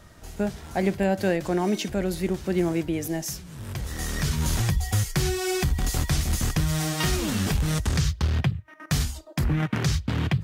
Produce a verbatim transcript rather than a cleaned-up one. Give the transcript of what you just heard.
agli operatori economici per lo sviluppo di nuovi business.